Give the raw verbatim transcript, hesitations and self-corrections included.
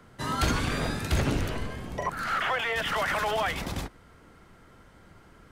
Friendly airstrike on the way.